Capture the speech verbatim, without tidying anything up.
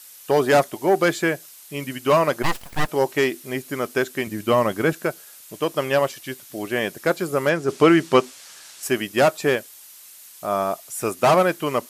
този автогол беше индивидуална грешка, която окей, наистина тежка индивидуална грешка, но Тотнъм нямаше чисто положение. Така че за мен за първи път се видя, че а, създаването на